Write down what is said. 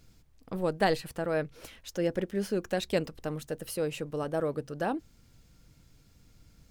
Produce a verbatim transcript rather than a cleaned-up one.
Вот, дальше второе, что я приплюсую к Ташкенту, потому что это все еще была дорога туда.